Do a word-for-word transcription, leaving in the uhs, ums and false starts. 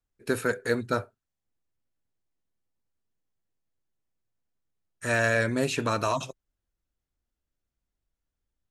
اتفق امتى؟ آه ماشي بعد عشر.